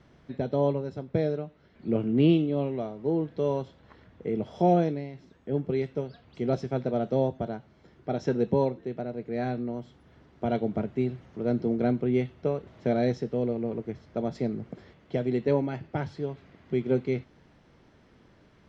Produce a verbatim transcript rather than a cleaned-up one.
A todos los de San Pedro, los niños, los adultos, eh, los jóvenes. Es un proyecto que lo hace falta para todos, para, para hacer deporte, para recrearnos, para compartir. Por lo tanto, un gran proyecto. Se agradece todo lo, lo, lo que estamos haciendo. Que habilitemos más espacios, porque creo que